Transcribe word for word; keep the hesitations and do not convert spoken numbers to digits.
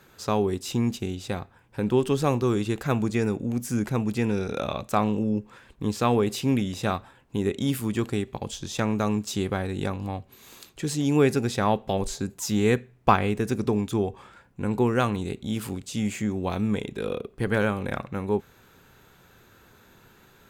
稍微清洁一下。很多桌上都有一些看不见的污渍，看不见的呃脏污，你稍微清理一下，你的衣服就可以保持相当洁白的样貌。就是因为这个想要保持洁白的这个动作，能够让你的衣服继续完美的漂漂亮亮，能够